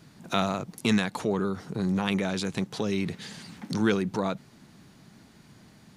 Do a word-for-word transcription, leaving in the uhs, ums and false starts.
uh, in that quarter. Uh, nine guys, I think, played, really brought